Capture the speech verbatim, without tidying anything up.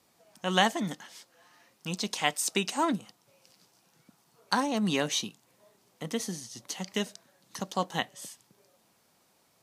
eleven. Nature Cats Speak Onion. I am Yoshi, and this is Detective Couple Pets.